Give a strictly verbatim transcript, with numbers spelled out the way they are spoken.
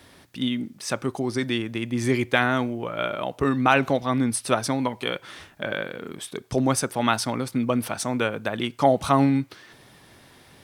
Puis ça peut causer des, des, des irritants ou euh, on peut mal comprendre une situation. Donc, euh, euh, pour moi, cette formation-là, c'est une bonne façon de, d'aller comprendre